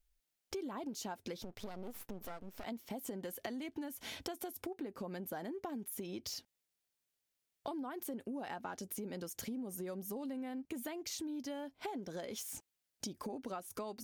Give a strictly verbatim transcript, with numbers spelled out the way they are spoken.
Die leidenschaftlichen Pianisten sorgen für ein fesselndes Erlebnis, das das Publikum in seinen Bann zieht. Um neunzehn Uhr erwartet sie im Industriemuseum Solingen Gesenkschmiede Hendrichs. Die Cobra Scope